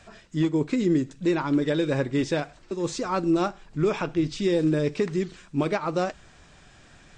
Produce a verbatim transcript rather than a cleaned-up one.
iyagoo ka yimid dhinaca magaalada Hargeysa oo si cadna loo xaqiijiyeen kadib magacda